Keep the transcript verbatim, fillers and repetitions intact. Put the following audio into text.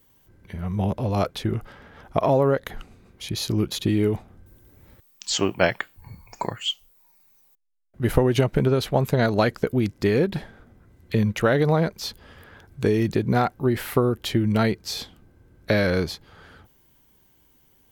you know, a lot to uh, Ulrich. She salutes to you. Salute back, of course. Before we jump into this, one thing I like that we did in Dragonlance, they did not refer to knights as